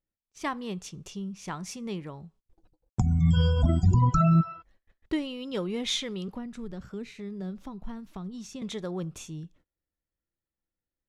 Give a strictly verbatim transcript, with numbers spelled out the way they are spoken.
下面请听详细内容。对于纽约市民关注的何时能放宽防疫限制的问题，